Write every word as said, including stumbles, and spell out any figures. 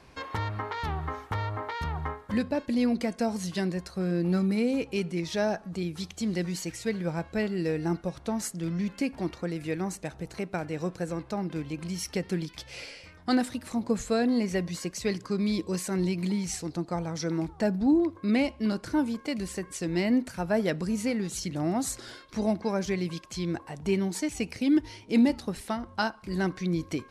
Le pape Léon quatorze vient d'être nommé et déjà des victimes d'abus sexuels lui rappellent l'importance de lutter contre les violences perpétrées par des représentants de l'Église catholique. En Afrique francophone, les abus sexuels commis au sein de l'Église sont encore largement tabous, mais notre invité de cette semaine travaille à briser le silence pour encourager les victimes à dénoncer ces crimes et mettre fin à l'impunité.